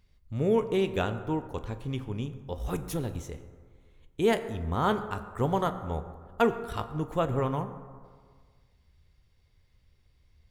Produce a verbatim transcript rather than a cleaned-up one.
মোৰ এই গানটোৰ কথাখিনি শুনি অসহ্য লাগিছে। এয়া ইমান আক্ৰমণাত্মক আৰু খাপ নোখোৱা ধৰণৰ।